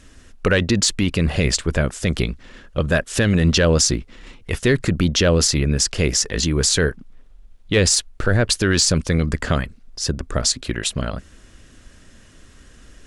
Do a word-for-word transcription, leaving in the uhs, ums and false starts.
But I did speak in haste without thinking of that feminine jealousy, if there could be jealousy in this case, as you assert. Yes, perhaps there is something of the kind, said the prosecutor, smiling.